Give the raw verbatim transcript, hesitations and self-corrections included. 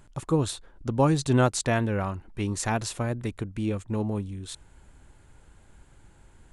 Of course, the boys do not stand around, being satisfied they could be of no more use.